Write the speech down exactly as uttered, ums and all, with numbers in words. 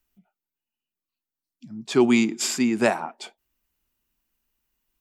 Until we see that,